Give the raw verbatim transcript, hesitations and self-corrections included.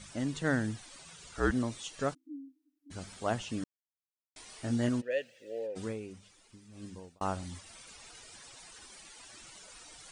In turn, Cardinal struck me with a flashing, and then red war raged through Rainbow Bottom.